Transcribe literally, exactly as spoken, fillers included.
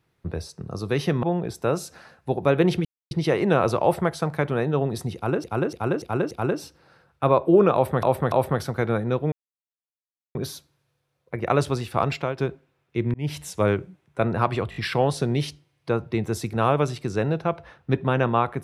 am besten? Also welche Erinnerung ist das? Wo, weil wenn ich mich nicht erinnere, also Aufmerksamkeit und Erinnerung ist nicht alles, alles, alles, alles, alles, aber ohne Aufmerk- Aufmerk- Aufmerksamkeit und Erinnerung ist alles, was ich veranstalte, eben nichts, weil dann habe ich auch die Chance, nicht das Signal, was ich gesendet habe, mit meiner Marke